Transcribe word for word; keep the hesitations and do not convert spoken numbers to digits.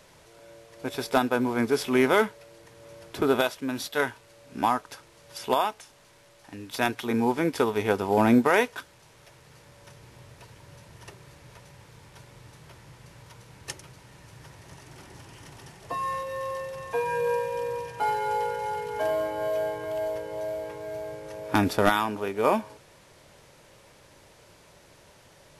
which is done by moving this lever to the Westminster marked slot and gently moving till we hear the warning brake. And around we go.